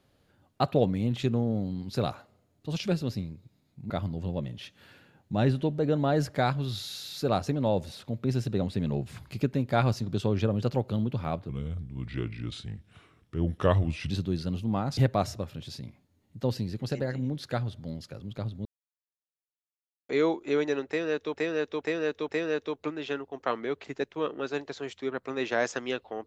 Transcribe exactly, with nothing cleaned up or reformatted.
Atualmente, não, sei lá, só se eu tivesse, assim, um carro novo novamente. Mas eu tô pegando mais carros, sei lá, seminovos. Compensa você pegar um seminovo. Porque tem carro, assim, que o pessoal geralmente tá trocando muito rápido. Né? No dia a dia, assim. Pega um carro... Utiliza dois anos no máximo e repassa pra frente, assim. Então, assim, você consegue pegar muitos carros bons, cara. Muitos carros bons. Eu, eu ainda não tenho, né? Eu tô, tenho, né? Eu tô, tenho, né? Eu tô, tenho, né? Eu tô planejando comprar o meu. Queria ter tua, umas orientações tuas pra planejar essa minha compra.